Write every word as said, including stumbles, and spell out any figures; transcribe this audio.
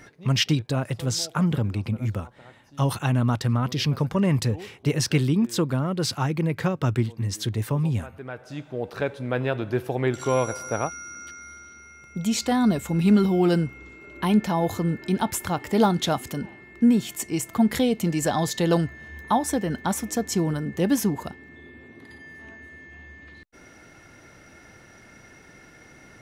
Man steht da etwas anderem gegenüber, auch einer mathematischen Komponente, der es gelingt sogar, das eigene Körperbildnis zu deformieren. Die Sterne vom Himmel holen, eintauchen in abstrakte Landschaften. Nichts ist konkret in dieser Ausstellung, außer den Assoziationen der Besucher.